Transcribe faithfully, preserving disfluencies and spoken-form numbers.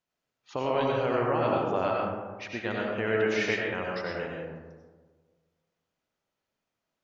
Following her arrival there, she began a period of shakedown training.